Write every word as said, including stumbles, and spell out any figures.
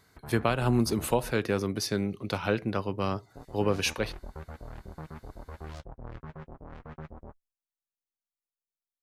Wir beide haben uns im Vorfeld ja so ein bisschen unterhalten darüber, worüber wir sprechen.